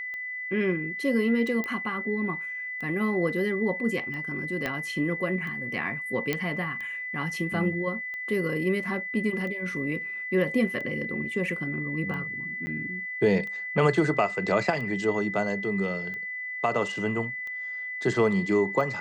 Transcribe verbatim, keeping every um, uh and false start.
嗯，这个因为这个怕扒锅嘛，反正我觉得如果不剪开，可能就得要勤着观察着点儿，火别太大，然后勤翻嗯锅。这个因为它毕竟它这是属于有点淀粉类的东西，确实可能容易扒嗯，锅。嗯。对，那么就是把粉条下进去之后，一般来炖个八到十分钟，这时候你就观察。